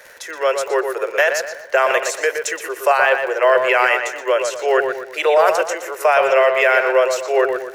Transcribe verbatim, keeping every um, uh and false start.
Two runs scored for the Mets. Dominic Smith, two for five with an R B I and two runs scored. Pete Alonso, two for five with an R B I and a run scored.